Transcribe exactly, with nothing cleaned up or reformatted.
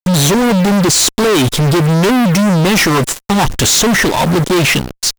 absorbed in display can give no due measure of thought to social obligations,